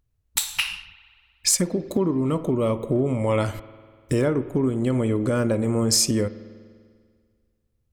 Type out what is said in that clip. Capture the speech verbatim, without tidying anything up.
Ssekukkulu lunaku lwa kuwummula era lukulu nnyo mu Uganda ne mu nsi yonna.